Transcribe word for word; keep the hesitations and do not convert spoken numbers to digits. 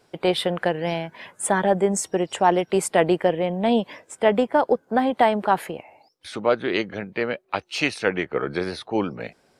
Meditation कर रहे हैं, सारा दिन स्पिरिचुअलिटी स्टडी कर रहे हैं, नहीं, स्टडी का उतना ही टाइम काफी है। सुबह जो एक घंटे में अच्छी स्टडी करो, जैसे स्कूल में